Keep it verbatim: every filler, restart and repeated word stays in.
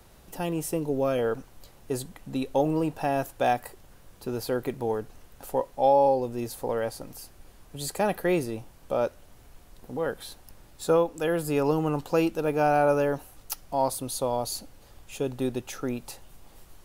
tiny single wire is the only path back to the circuit board for all of these fluorescents, which is kind of crazy, but it works. So there's the aluminum plate that I got out of there. Awesome sauce. Should do the treat.